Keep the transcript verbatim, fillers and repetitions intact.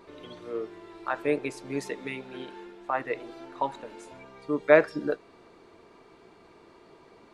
improve. I think his music made me find the confidence to better